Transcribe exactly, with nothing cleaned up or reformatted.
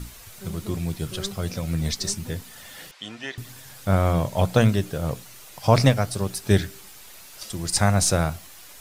нөгөө дүрмүүд явж байгаа хоёлын өмнө ярьжсэн те. Энэ дээр одоо ингээд хоолны газрууд дээр зүгээр цаанаасаа